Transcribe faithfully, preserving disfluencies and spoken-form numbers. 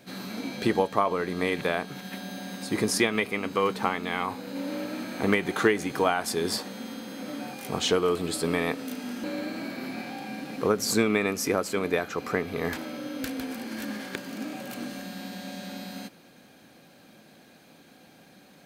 people have probably already made that. So you can see I'm making a bow tie now. I made the crazy glasses. I'll show those in just a minute. But let's zoom in and see how it's doing with the actual print here.